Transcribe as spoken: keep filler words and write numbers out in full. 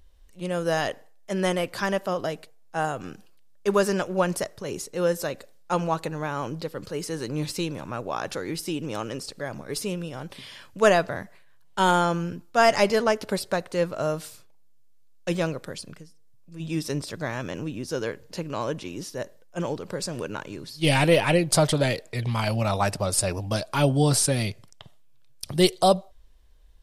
you know, that, and then it kind of felt like um, it wasn't one set place. It was like I'm walking around different places and you're seeing me on my watch, or you're seeing me on Instagram, or you're seeing me on whatever. Um, but I did like the perspective of a younger person, because we use Instagram and we use other technologies that an older person would not use. Yeah, I didn't I didn't touch on that in my what I liked about the segment, but I will say they up